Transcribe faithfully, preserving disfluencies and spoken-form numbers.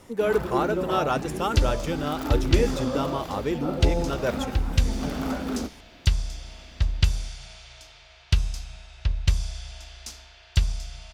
ગઢ ભારતના રાજસ્થાન રાજ્યના અજમેર જિલ્લામાં આવેલું એક નગર છે.